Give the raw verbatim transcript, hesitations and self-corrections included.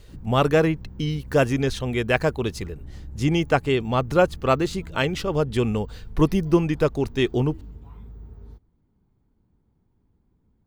Margaret ই কাজিনের সঙ্গে দেখা করেছিলেন, যিনি তাকে মাদ্রাজ প্রাদেশিক আইনসভার জন্য প্রতিদ্বন্দ্বিতা করতে অনুপ্রাণিত